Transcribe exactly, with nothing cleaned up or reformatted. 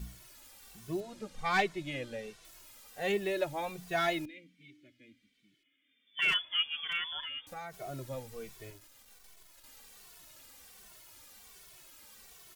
दूध फाटि गेल अछि, एहि लेल हम चाय नहि पी सकैत छी। साक अनुभव होइत अछि।